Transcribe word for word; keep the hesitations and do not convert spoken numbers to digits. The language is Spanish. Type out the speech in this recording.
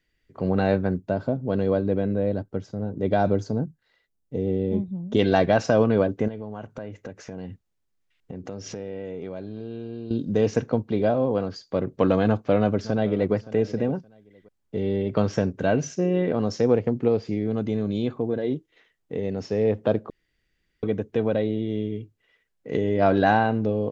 como una desventaja, bueno, igual depende de las personas, de cada persona, eh, Ujú. que en la casa uno igual tiene como hartas distracciones. Entonces, igual debe ser complicado, bueno, s- por, por lo menos para una persona que le cueste ese tema, eh, concentrarse, o no sé, por ejemplo, si uno tiene un hijo por ahí, eh, no sé, estar como que te esté por ahí eh, hablando